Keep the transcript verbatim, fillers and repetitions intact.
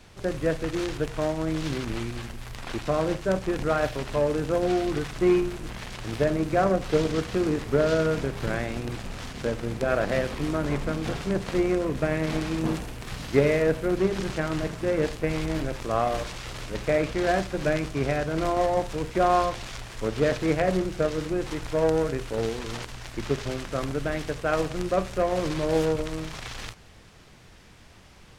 Suggested is the coin you need. He polished up his rifle, called his oldest steed, and then he galloped over to his brother Frank. Said, we've got to have some money from the Smithfield Bank. Jess rode into town next day at ten o'clock. The cashier at the bank, he had an awful shock, for Jesse had him covered with his forty-four. He took home from the bank a thousand bucks or more.